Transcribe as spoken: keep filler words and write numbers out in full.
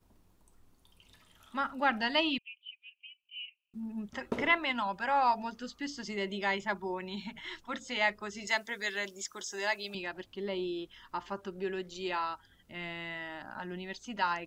Ma guarda, lei principalmente, mm, t- creme no, però molto spesso si dedica ai saponi. Forse è così sempre per il discorso della chimica, perché lei ha fatto biologia eh, all'università